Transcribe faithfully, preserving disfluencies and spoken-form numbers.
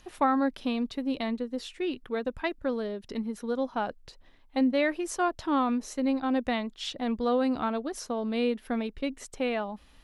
The farmer came to the end of the street where the piper lived in his little hut, and there he saw Tom sitting on a bench and blowing on a whistle made from a pig's tail.